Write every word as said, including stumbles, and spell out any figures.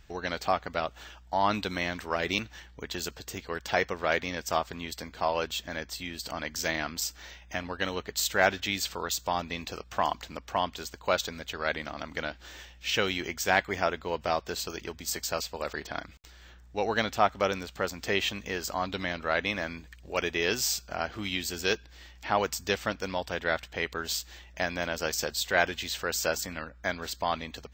We're going to talk about on-demand writing, which is a particular type of writing. It's often used in college and it's used on exams. And we're going to look at strategies for responding to the prompt. And the prompt is the question that you're writing on. I'm going to show you exactly how to go about this so that you'll be successful every time. What we're going to talk about in this presentation is on-demand writing and what it is, uh, who uses it, how it's different than multi-draft papers, and then, as I said, strategies for assessing or, and responding to the